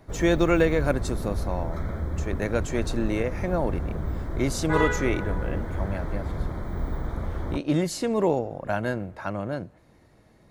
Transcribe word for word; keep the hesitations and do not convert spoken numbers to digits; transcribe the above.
주의 도를 내게 가르치소서. 주의, 내가 주의 진리에 행하오리니 일심으로 주의 이름을 경외하게 하소서. 이 일심으로라는 단어는